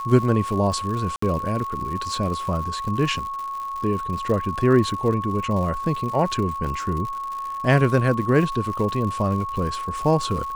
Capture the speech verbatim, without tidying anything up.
A good many philosophers have failed adequately to satisfy this condition. They have constructed theories according to which all our thinking ought to have been true, and have then had the greatest difficulty in finding a place for falsehood.